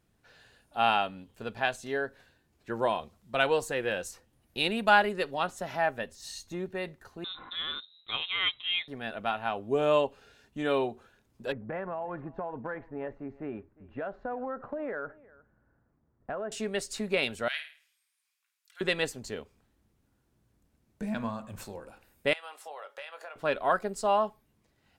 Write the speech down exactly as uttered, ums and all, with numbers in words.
um, for the past year, you're wrong. But I will say this. Anybody that wants to have that stupid argument about how, well, you know, like Bama always gets all the breaks in the S E C. Just so we're clear, L S U missed two games, right? Who they miss them to? Bama and Florida. Bama and Florida. Bama could have played Arkansas,